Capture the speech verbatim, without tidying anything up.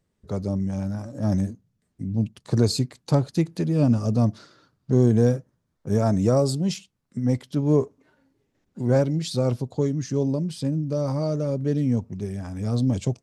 adam yani. Yani bu klasik taktiktir yani. Adam böyle yani yazmış mektubu, vermiş, zarfı koymuş, yollamış, senin daha hala haberin yok bir de yani. Yazmaya çok